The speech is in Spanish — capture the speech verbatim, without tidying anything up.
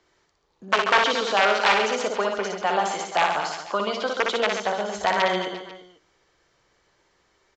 de coches usados, a veces se pueden presentar las estafas. Con estos coches las estafas están al